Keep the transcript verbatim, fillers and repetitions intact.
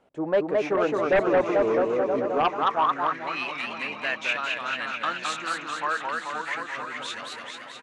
To make to assurance double, double, double, double, double, double, drop, drop, drop, drop, he made that shot on an unstirring heart and portrait for himself.